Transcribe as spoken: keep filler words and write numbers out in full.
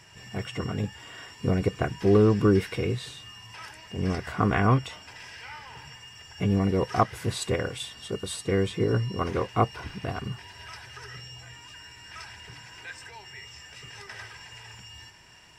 extra money. You want to get that blue briefcase. Then you want to come out, and you want to go up the stairs. So the stairs here, you want to go up them.